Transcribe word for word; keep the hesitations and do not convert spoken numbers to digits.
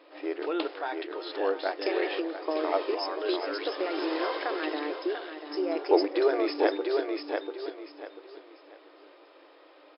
What are the practical steps? What we do in these steps, what we do in these steps.